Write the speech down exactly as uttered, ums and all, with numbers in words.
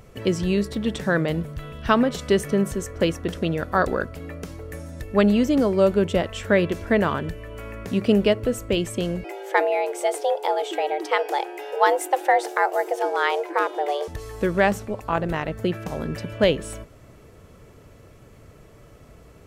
is used to determine how much distance is placed between your artwork. When using a LogoJet tray to print on, you can get the spacing from your existing Illustrator template. Once the first artwork is aligned properly, the rest will automatically fall into place.